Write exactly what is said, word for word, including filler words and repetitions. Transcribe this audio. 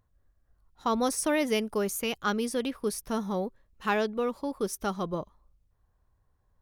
সমস্বৰে যেন কৈছে আমি যদি সুস্থ হওঁ ভাৰতবৰ্ষও সুস্থ হব